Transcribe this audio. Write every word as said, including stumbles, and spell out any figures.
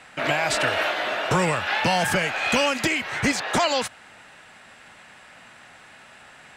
Master. Brewer. Ball fake. Going deep. He's Carlos.